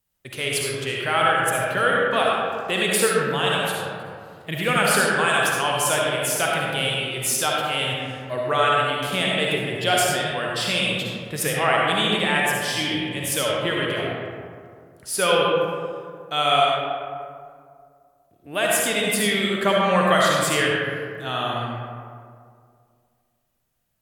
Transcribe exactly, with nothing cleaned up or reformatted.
the case with Jay Crowder and Seth Curry, but they make certain lineups work. And if you don't have certain lineups, then all of a sudden you get stuck in a game, you get stuck in a run, and you can't make an adjustment or a change to say, all right, we need to add some shooting. And so here we go. So uh, let's get into a couple more questions here. Um,